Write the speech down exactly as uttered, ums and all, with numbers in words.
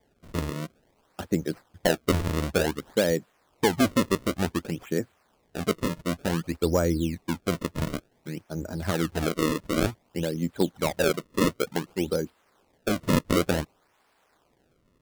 I think as David said, so this is a significant shift, and potentially changes the way we see sympathy and, and how we deliver it to them. You know, you talked about all the things that makes all those